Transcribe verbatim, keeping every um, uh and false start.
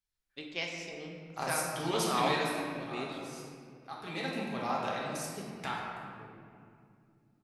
E que assim, As duas primeiras sensacional. temporadas. A primeira temporada era um espetáculo.